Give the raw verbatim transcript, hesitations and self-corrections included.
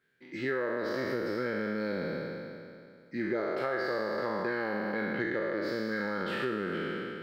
here on the sequence, then you've got Tyson come down and pick up this in-mainline scrimmage.